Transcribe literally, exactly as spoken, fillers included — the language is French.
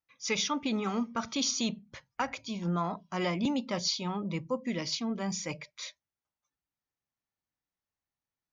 Ces champignons participent activement à la limitation des populations d'insectes.